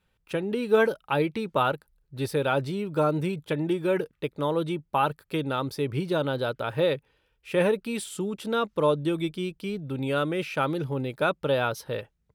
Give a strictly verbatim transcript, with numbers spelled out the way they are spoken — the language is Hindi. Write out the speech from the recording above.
चंडीगढ़ आईटी पार्क, जिसे राजीव गांधी चंडीगढ़ टेक्नोलॉजी पार्क के नाम से भी जाना जाता है, शहर की सूचना प्रौद्योगिकी की दुनिया में शामिल होने का प्रयास है।